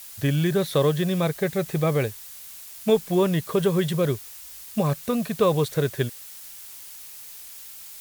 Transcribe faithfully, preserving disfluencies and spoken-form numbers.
ଦିଲ୍ଲୀର ସରୋଜିନୀ ମାର୍କେଟରେ ଥିବାବେଳେ ମୋ ପୁଅ ନିଖୋଜ ହୋଇଯିବାରୁ ମୁଁ ଆତଙ୍କିତ ଅବସ୍ଥାରେ ଥିଲି।